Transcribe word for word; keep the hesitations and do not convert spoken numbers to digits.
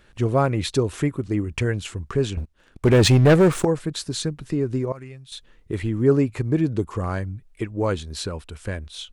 Giovanni still frequently returns from prison, but as he never forfeits the sympathy of the audience, if he really committed the crime, it was in self-defense.